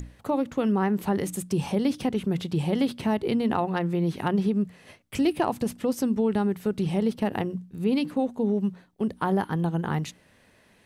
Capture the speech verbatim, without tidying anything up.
Korrektur in meinem Fall ist es die Helligkeit. Ich möchte die Helligkeit in den Augen ein wenig anheben. Klicke auf das Plus-Symbol, damit wird die Helligkeit ein wenig hochgehoben und alle anderen Einstellungen.